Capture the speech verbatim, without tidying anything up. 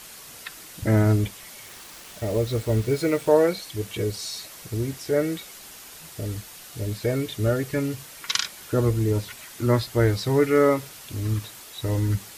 And I also found this in a forest, which is wheat sand, some one cent, American, probably was lost by a soldier, and some